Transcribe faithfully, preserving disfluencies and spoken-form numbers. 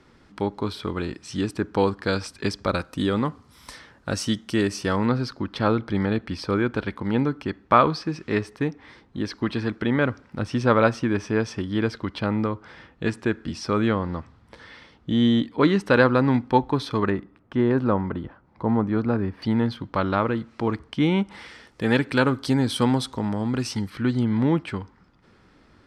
un poco sobre si este podcast es para ti o no. Así que si aún no has escuchado el primer episodio, te recomiendo que pauses este y escuches el primero. Así sabrás si deseas seguir escuchando este episodio o no. Y hoy estaré hablando un poco sobre qué es la hombría, cómo Dios la define en su palabra y por qué tener claro quiénes somos como hombres influye mucho